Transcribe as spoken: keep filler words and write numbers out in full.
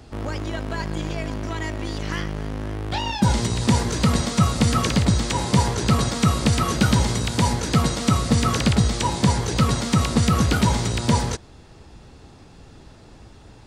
What you're about to hear is gonna be hot.